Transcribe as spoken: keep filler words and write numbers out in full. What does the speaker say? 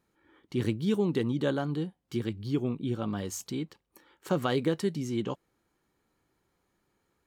Die Regierung der Niederlande, die Regierung ihrer Majestät, verweigerte diese jedoch